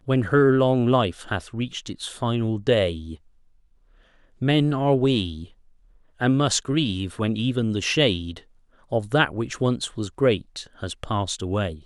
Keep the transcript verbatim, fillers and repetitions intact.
when her long life hath reached its final day. Men are we, and must grieve when even the shade of that which once was great has passed away.